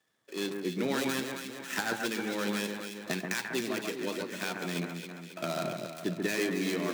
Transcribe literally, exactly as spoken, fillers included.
is ignoring it, has been ignoring it, and acting like it wasn't happening. Uh, today we are